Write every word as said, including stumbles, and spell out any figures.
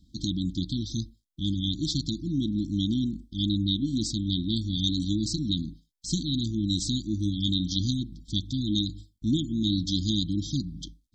بنت طلحة عن عائشة أم المؤمنين عن النبي صلى الله عليه وسلم سأله نساؤه عن الجهاد فقال: نعم الجهاد الحج.